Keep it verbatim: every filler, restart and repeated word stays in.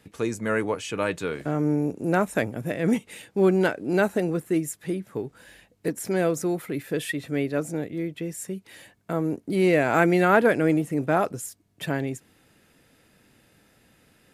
Please, Mary, what should I do? Um, nothing. I, think, I mean, well, no, nothing with these people. It smells awfully fishy to me, doesn't it, you, Jessie? Um, yeah, I mean, I don't know anything about this Chinese